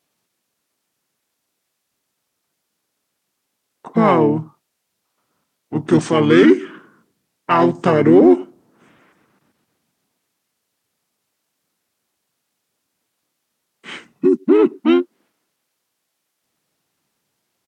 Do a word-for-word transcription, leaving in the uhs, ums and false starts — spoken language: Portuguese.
Qual? O que eu falei? Ao tarô?